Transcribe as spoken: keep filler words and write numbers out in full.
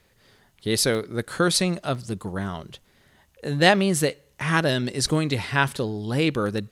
Okay, so the cursing of the ground. That means that Adam is going to have to labor the